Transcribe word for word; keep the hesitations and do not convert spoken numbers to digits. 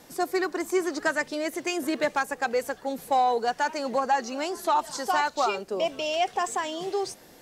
Seu filho precisa de casaquinho. Esse tem zíper, passa a cabeça com folga, tá? Tem o bordadinho em soft, soft, sabe quanto? Bebê tá saindo